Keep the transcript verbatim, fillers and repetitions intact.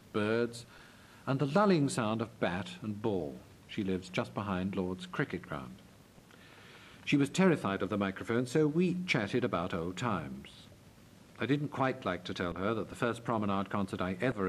birds, and the lulling sound of bat and ball. She lives just behind Lord's cricket ground. She was terrified of the microphone, so we chatted about old times. I didn't quite like to tell her that the first promenade concert I ever